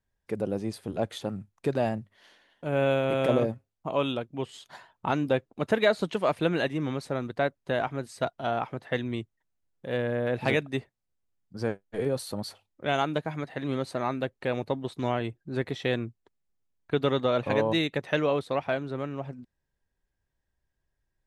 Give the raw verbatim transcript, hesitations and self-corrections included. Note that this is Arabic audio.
كده لذيذ في الاكشن كده يعني. أه الكلام. هقول لك بص، عندك ما ترجع اصلا تشوف افلام القديمه مثلا بتاعت احمد السقا، احمد حلمي، أه زي, الحاجات دي. زي ايه يس مثلا؟ يعني عندك احمد حلمي مثلا، عندك مطب صناعي، زكي شان، كده رضا، الحاجات اه. دي كانت حلوه قوي صراحه ايام زمان الواحد.